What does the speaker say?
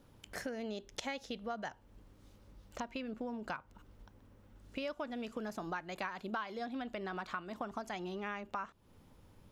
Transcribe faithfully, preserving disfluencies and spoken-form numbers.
คือนิดแค่คิดว่าแบบถ้าพี่เป็นผู้กำกับพี่ก็ควรจะมีคุณสมบัติในการอธิบายเรื่องที่มันเป็นนามธรรมให้คนเข้าใจง่ายๆปะ